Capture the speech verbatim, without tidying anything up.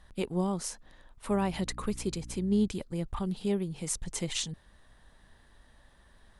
It was, for I had quitted it immediately upon hearing his petition.